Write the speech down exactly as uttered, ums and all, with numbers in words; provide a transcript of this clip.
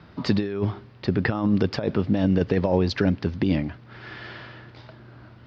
to do to become the type of men that they've always dreamt of being.